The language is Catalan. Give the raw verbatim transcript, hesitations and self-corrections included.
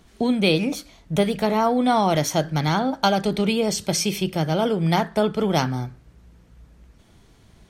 Un d'ells dedicarà una hora setmanal a la tutoria específica de l'alumnat del programa.